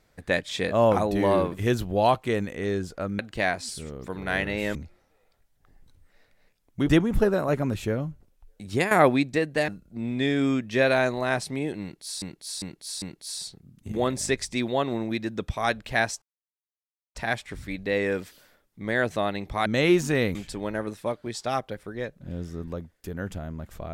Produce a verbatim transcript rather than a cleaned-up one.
at that shit. Oh, I dude. love his walk-in is a podcast so from nine a.m. We, did we play that like on the show? Yeah, we did that new Jedi and Last Mutant since, since yeah. one sixty-one when we did the podcast catastrophe day of marathoning. Pod- Amazing. To whenever the fuck we stopped, I forget. It was uh, like dinner time, like five.